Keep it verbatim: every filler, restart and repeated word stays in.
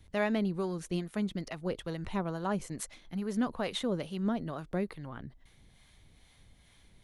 There are many rules, the infringement of which will imperil a license, and he was not quite sure that he might not have broken one.